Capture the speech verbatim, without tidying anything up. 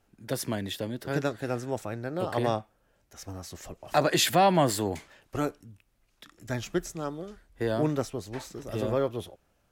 Das meine ich damit halt. Okay, dann, okay, dann sind wir auf einen Nenner, okay. aber dass man das so voll offen. Aber ich war mal so. Bruder, dein Spitzname, ja. ohne dass du das wusstest, also ja. weil du das